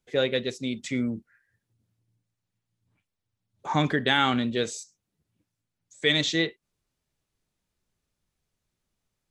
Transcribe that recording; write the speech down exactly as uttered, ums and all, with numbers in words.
feel like I just need to hunker down and just finish it